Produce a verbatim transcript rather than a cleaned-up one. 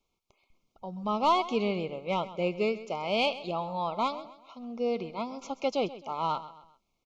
엄마가 길을 잃으면 네 글자에 영어랑 한글이랑 섞여져 있다.